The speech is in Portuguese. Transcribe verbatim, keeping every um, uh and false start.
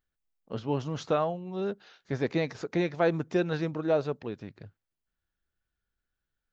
Os bons não estão. eh, Quer dizer, quem é que, quem é que vai meter nas embrulhadas a política?